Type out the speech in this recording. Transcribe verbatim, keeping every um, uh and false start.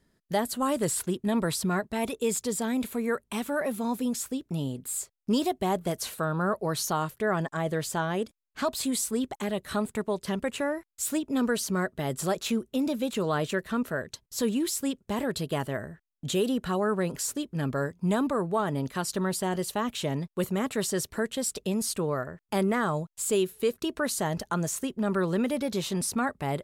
That's why the Sleep Number Smart Bed is designed for your ever-evolving sleep needs. Need a bed that's firmer or softer on either side? Helps you sleep at a comfortable temperature? Sleep Number Smart Beds let you individualize your comfort, so you sleep better together. J D Power ranks Sleep Number number one in customer satisfaction with mattresses purchased in-store. And now, save fifty percent on the Sleep Number Limited Edition Smart Bed